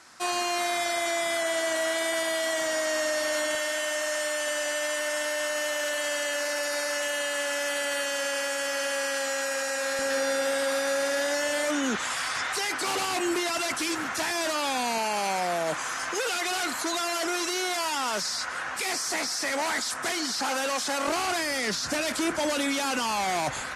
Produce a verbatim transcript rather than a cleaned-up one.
Que se cebó a expensa de los errores del equipo boliviano.